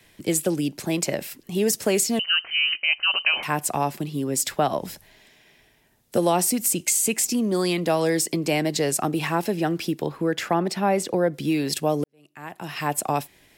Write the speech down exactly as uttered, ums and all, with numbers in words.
is the lead plaintiff. He was placed in a hats off when he was twelve. The lawsuit seeks sixty million dollars in damages on behalf of young people who were traumatized or abused while living at a hats off.